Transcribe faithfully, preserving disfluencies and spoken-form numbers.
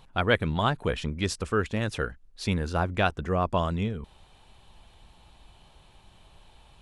I reckon my question gets the first answer, seeing as I've got the drop on you.